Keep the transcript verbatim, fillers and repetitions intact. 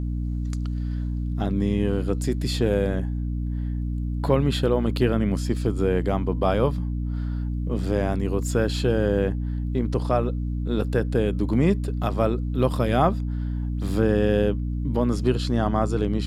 אני רציתי שכל מי שלא מכיר, אני מוסיף את זה גם בביוב, ואני רוצה שאם תוכל לתת דוגמית, אבל לא חייב, ובוא נסביר שנייה מה זה למי